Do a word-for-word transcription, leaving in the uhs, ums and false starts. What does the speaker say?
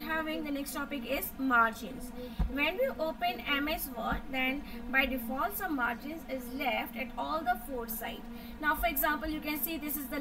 Having the next topic is margins. When we open M S Word, then by default some margins is left at all the four sides. Now for example, you can see this is the